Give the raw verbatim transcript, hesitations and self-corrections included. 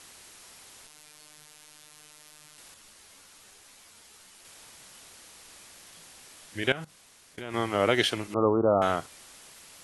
Mira, mira, no, la verdad que yo no, no lo hubiera,